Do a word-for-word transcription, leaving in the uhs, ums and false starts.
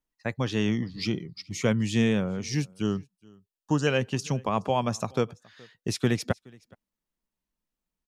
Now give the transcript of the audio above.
C'est vrai que moi, j'ai eu j'ai je me suis amusé, heu, juste de poser la question par rapport à ma startup. Est-ce que l'expérience